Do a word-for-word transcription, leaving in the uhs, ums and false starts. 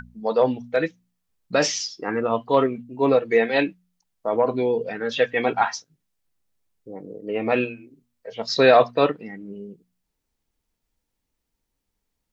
الموضوع مختلف. بس يعني لو هقارن جولر بيامال، فبرضه يعني انا شايف يامال احسن. يعني يامال شخصيه اكتر يعني.